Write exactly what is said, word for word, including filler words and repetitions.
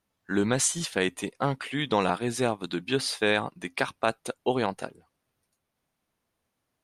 Le massif a été inclus dans la réserve de biosphère des Carpates orientales.